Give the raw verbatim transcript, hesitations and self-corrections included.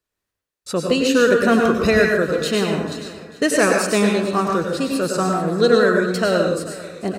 So be sure to come prepared for the challenge. This outstanding author keeps us on our literary toes and